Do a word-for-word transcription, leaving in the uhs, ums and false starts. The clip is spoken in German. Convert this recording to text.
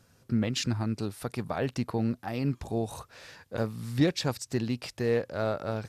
Menschenhandel, Vergewaltigung, Einbruch, äh, Wirtschaftsdelikte, äh,